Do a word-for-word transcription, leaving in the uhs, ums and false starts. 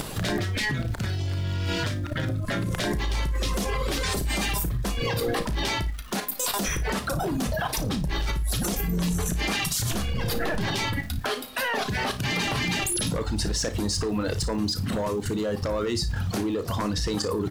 Welcome to the second instalment of Tom's Viral Video Diaries, where we look behind the scenes at all the